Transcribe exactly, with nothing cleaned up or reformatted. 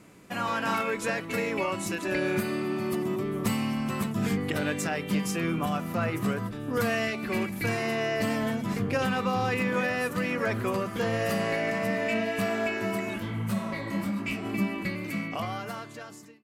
I know exactly what to do. Gonna take you to my favourite record fair. Gonna buy you every record there.